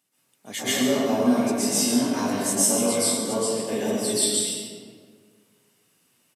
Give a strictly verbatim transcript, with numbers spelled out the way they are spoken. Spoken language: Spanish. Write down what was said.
Ayuda a una organización a alcanzar los resultados esperados de su